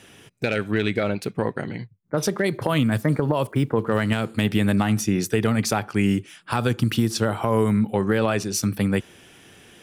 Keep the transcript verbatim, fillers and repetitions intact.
that I really got into programming. That's a great point. I think a lot of people growing up, maybe in the nineties, they don't exactly have a computer at home or realize it's something they